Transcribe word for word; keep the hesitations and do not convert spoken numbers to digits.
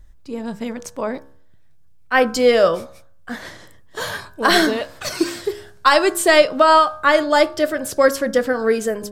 Do you have a favorite sport? I do. What is it? I would say, well, I like different sports for different reasons.